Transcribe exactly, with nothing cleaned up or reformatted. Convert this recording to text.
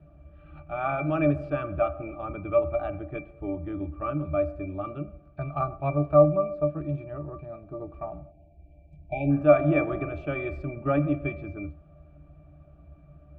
Uh, my name is Sam Dutton. I'm a developer advocate for Google Chrome. I'm based in London. And I'm Pavel Feldman, software engineer working on Google Chrome. And uh, yeah, we're going to show you some great new features in